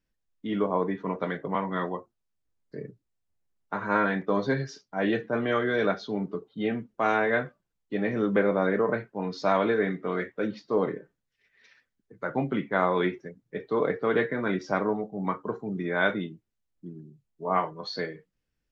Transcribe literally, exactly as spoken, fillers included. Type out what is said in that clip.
y los audífonos también tomaron agua. Sí. Ajá, entonces ahí está el meollo del asunto. ¿Quién paga? ¿Quién es el verdadero responsable dentro de esta historia? Está complicado, ¿viste? Esto, esto habría que analizarlo con más profundidad y, y wow, no sé.